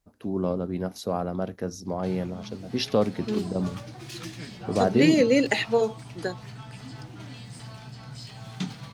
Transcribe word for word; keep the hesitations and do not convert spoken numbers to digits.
بطولة ولا بينافسوا على مركز معين عشان ما فيش تارجت إمم. قدامهم طب ليه وبعدين ليه الإحباط ده؟